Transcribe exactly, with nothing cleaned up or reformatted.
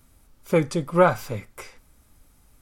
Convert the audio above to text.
photographic